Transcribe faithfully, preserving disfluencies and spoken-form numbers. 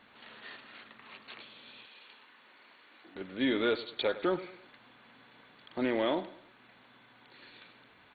Good view of this detector. Honeywell.